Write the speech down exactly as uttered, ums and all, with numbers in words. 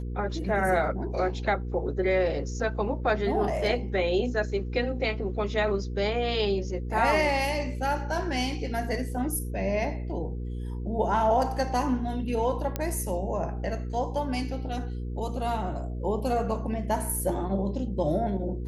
Ele Ótica, dizia, não é. ótica podre é essa? Como pode ele Não não ter é. bens assim? Porque não tem aqui, não congela os bens e tal. É, exatamente, mas eles são espertos. O- a ótica estava no nome de outra pessoa, era totalmente outra, outra, outra documentação, outro dono.